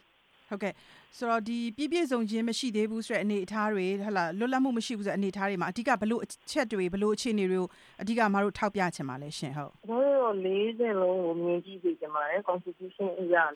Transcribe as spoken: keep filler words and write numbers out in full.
ဟုတ်ကဲ့ဆိုတော့ဒီပြည့်ပြည့်စုံချင်းမရှိသေးဘူးဆိုတဲ့အနေအထားတွေဟလာလွတ်လပ်မှုမရှိဘူးဆိုတဲ့အနေအထားတွေမှာအဓိကဘလို့အချက်တွေဘလို့အခြေအနေတွေကိုအဓိကမတို့ထောက်ပြချင်ပါလဲရှင်ဟုတ်ကျွန်တော်တို့လေးစင်လုံးကိုမြင်ကြည့်စေချင်ပါတယ် constitution အရ